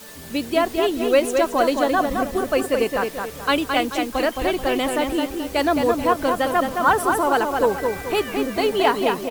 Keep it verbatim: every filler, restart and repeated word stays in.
विद्यार्थी युएसच्या कॉलेजांना भरपूर पैसे देतात आणि त्यांची परतफेड करण्यासाठी त्यांना मोठ्या कर्जाचा भार सोसावा लागतो. हे दुर्दैवी आहे.